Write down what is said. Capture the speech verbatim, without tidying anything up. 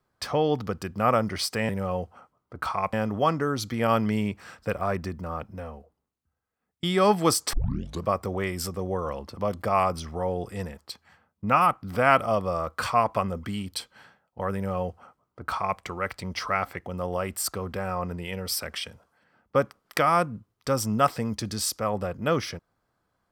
told but did not understand, you know, the cop and wonders beyond me that I did not know. Eov was told about the ways of the world, about God's role in it, not that of a cop on the beat or, you know, the cop directing traffic when the lights go down in the intersection. But God does nothing to dispel that notion.